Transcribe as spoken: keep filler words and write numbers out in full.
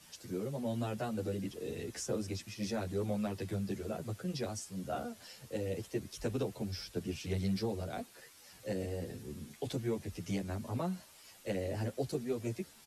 diyorum ama onlardan da böyle bir e, kısa özgeçmiş rica ediyorum. Onlar da gönderiyorlar. Bakınca aslında e, kitabı, kitabı da okumuş da bir yayıncı olarak e, otobiyografi diyemem ama e, hani otobiyografik